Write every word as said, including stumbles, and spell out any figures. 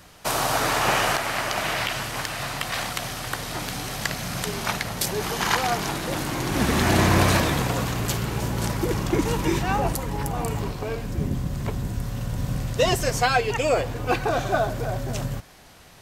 This is how you do it.